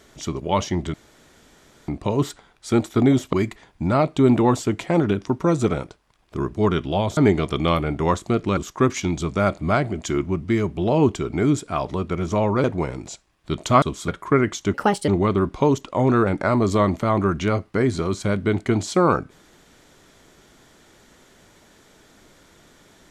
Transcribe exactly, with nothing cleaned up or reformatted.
So the Washington Post sent the Newsweek not to endorse a candidate for president. The reported loss timing of the non-endorsement led descriptions of that magnitude would be a blow to a news outlet that has already had wins. The Times set critics to question whether Post owner and Amazon founder Jeff Bezos had been concerned